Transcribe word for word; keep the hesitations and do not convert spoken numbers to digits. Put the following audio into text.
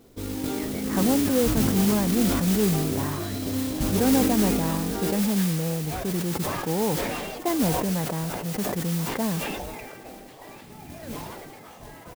강원도에서 근무하는 장교입니다. 일어나자마자 조장현님의 목소리를 듣고 시간 날 때마다 계속 들으니까